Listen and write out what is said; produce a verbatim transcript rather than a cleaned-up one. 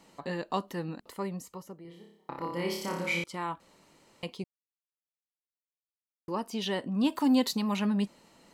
o tym twoim sposobie podejścia do życia, jakiej sytuacji, że niekoniecznie możemy mieć